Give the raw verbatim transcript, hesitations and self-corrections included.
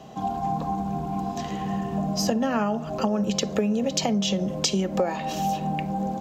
So now I want you to bring your attention to your breath.